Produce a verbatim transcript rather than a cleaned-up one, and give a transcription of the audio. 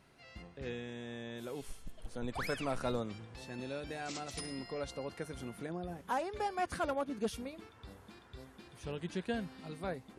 לעוף, שאני קופץ מהחלון, שאני לא יודע מה לעשות עם כל השטרות כסף שנופלים עליי. האם באמת חלומות מתגשמים? אפשר להגיד שכן. הלוואי.